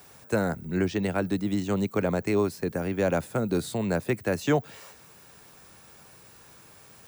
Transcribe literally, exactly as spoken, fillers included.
Le général de division Nicolas Mateos est arrivé à la fin de son affectation.